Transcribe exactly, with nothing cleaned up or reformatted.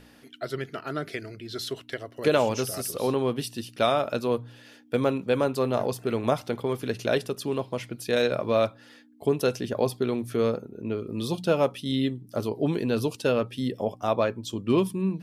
Also mit einer Anerkennung dieses Suchttherapeutischen Genau, das Status. Ist auch nochmal wichtig, klar. Also wenn man wenn man so eine Ausbildung macht, dann kommen wir vielleicht gleich dazu nochmal speziell, aber grundsätzlich Ausbildung für eine, eine Suchttherapie, also um in der Suchttherapie auch arbeiten zu dürfen,